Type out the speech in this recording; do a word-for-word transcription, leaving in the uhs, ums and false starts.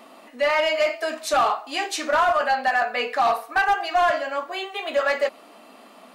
Bene, detto ciò, io ci provo ad andare a Bake Off, ma non mi vogliono, quindi mi dovete